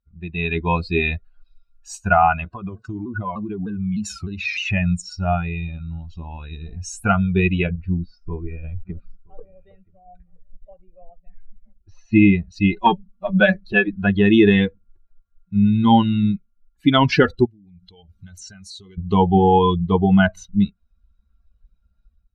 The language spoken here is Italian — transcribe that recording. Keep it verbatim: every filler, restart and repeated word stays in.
vedere cose strane. Poi Doctor Who c'aveva pure quel misto di scienza e non so, e stramberia giusto che, che... dentro un po' di cose. Sì, sì, oh, vabbè, chiari- da chiarire non fino a un certo punto, nel senso che dopo dopo Matt Smith